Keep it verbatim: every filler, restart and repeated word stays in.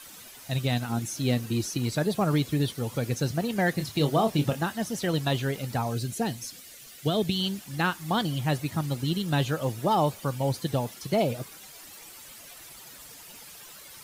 and again on C N B C. So I just want to read through this real quick. It says, many Americans feel wealthy, but not necessarily measure it in dollars and cents. Well-being, not money, has become the leading measure of wealth for most adults today.